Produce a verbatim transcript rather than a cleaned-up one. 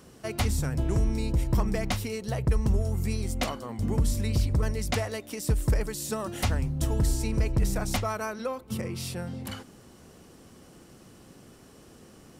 like it's a new me, comeback kid like the movies. Dog, I'm Bruce Lee, she run this back like it's her favorite song. I ain't two C, make this our spot, our location.